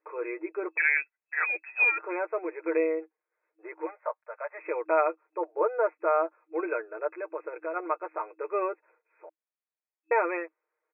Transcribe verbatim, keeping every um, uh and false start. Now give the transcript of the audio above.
खरेदी करपाक खंय आसा म्हजे कडेन. देखून सप्तकाच्या शेवटाक तो बंद आसता म्हूण लंडनांतल्या पसरकारान म्हाका सांगतकच हांवें